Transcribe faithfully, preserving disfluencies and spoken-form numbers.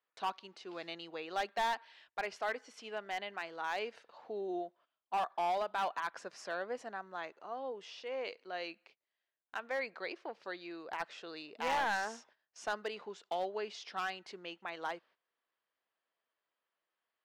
talking to in any way like that. But I started to see the men in my life who are all about acts of service. And I'm like, oh, shit. Like, I'm very grateful for you, actually. Yeah. As somebody who's always trying to make my life